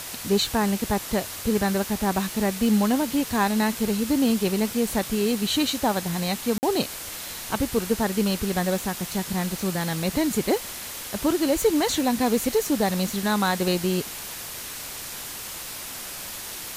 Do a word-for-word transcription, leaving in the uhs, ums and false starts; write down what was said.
දේශපාලනික පැත්ත පිළිබඳව කතා බහ කරද්දී මොන වගේ කාරණා කෙරෙහිද මේ ගෙවිලා ගිය සතියේ විශේෂිත අවධානයක් යොමු වුණේ? අපි පුරුදු පරිදි මේ පිළිබඳව සාකච්ඡා කරන්න සූදානම් මෙතෙන් සිට පුරුදු ලෙසින්ම ශ්‍රී ලංකාවේ සිට සූදානම් සිටින මාධ්‍යවේදී